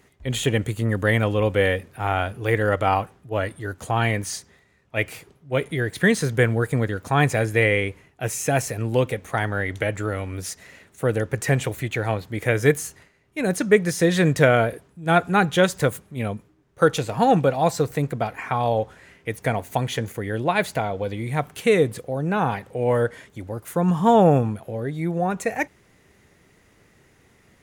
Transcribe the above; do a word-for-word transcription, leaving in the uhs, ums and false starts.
interested in picking your brain a little bit uh, later about what your clients, like what your experience has been working with your clients as they assess and look at primary bedrooms for their potential future homes, because it's, you know, it's a big decision to not, not just to, you know, purchase a home, but also think about how it's going to function for your lifestyle, whether you have kids or not, or you work from home, or you want to. Ex-